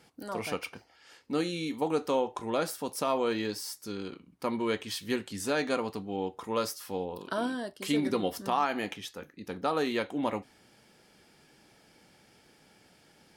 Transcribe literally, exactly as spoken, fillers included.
No, troszeczkę. Tak. No i w ogóle to królestwo całe jest, tam był jakiś wielki zegar, bo to było królestwo A, Kingdom zegar. of Time, jakieś tak i tak dalej. Jak umarł